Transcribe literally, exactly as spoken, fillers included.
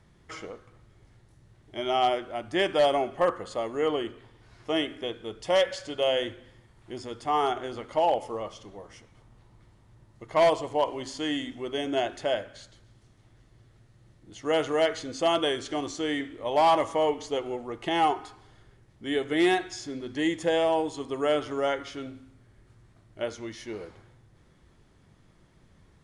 And I, I did that on purpose. I really think that the text today is a time is a call for us to worship because of what we see within that text. This Resurrection Sunday is going to see a lot of folks that will recount the events and the details of the resurrection, as we should.